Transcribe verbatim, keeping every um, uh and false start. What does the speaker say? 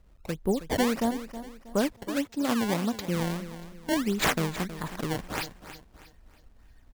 They bought two of them, worked the written on the raw material, and these frozen afterwards.